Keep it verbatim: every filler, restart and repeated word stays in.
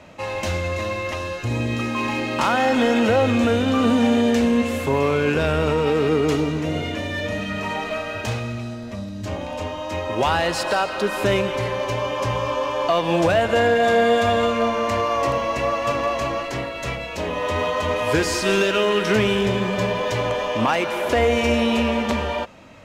I'm in the mood for love. Why stop to think of weather? This little dream might fade